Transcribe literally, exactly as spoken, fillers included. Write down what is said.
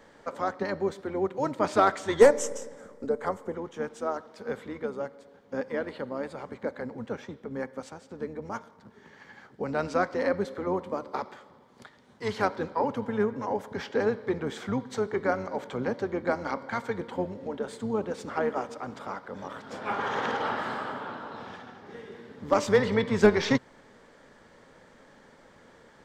Da fragt der Airbus-Pilot, und was sagst du jetzt? Und der Kampfpilotjet sagt, äh, Flieger sagt, äh, ehrlicherweise habe ich gar keinen Unterschied bemerkt, was hast du denn gemacht? Und dann sagt der Airbus-Pilot, wart ab. Ich habe den Autopiloten aufgestellt, bin durchs Flugzeug gegangen, auf Toilette gegangen, habe Kaffee getrunken und der Stewardess einen Heiratsantrag gemacht. Was will ich mit dieser Geschichte?